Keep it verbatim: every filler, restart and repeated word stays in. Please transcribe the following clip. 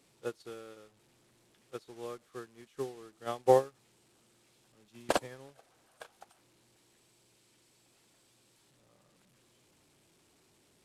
That's a that's a lug for a neutral or a ground bar on a G E panel.